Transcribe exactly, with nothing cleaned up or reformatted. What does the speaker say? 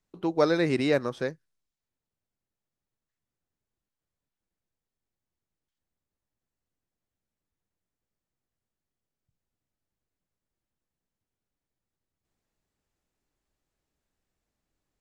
¿Tú cuál elegirías? No sé.